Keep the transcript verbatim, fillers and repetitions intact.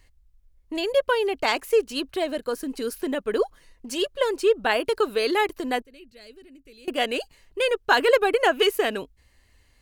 నిండిపోయిన taxi jeep driver కోసం చూస్తున్నప్పుడు, జీప్లోంచి బయటకు వేళ్ళాడుతున్నతనే డ్రైవర్ అని తెలియగానే నేను పగలబడి నవ్వేశాను.